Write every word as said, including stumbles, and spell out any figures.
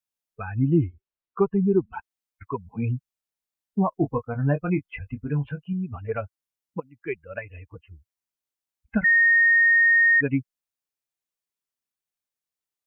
पानीले कतै मेरो भातको भुइँ वा उपकरणलाई पनि क्षति पुर्याउँछ कि भनेर म निकै डराइरहेको छु। तर गरी